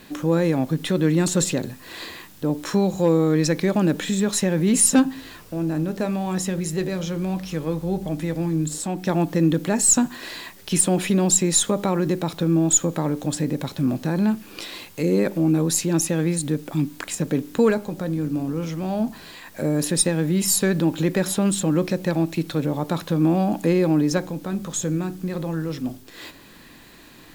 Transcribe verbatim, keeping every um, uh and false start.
L'emploi est en rupture de lien social. Donc pour euh, les accueilleurs, on a plusieurs services. On a notamment un service d'hébergement qui regroupe environ une cent quarantaine de places qui sont financées soit par le département, soit par le conseil départemental. Et on a aussi un service de, un, qui s'appelle Pôle accompagnement logement. Euh, ce service, donc les personnes sont locataires en titre de leur appartement et on les accompagne pour se maintenir dans le logement.